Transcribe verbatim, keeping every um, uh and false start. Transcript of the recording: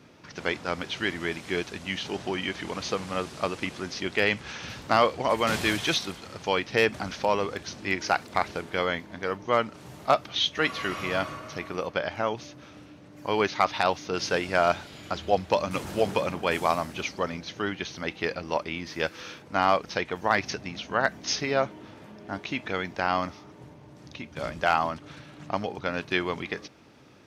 activate them. It's really really good and useful for you if you want to summon other people into your game. Now what I want to do is just avoid him and follow ex the exact path I'm going. I'm going to run up straight through here, take a little bit of health. I always have health as a uh, as one button one button away while I'm just running through, just to make it a lot easier. Now take a right at these rats here, and keep going down, keep going down, and what we're going to do when we get to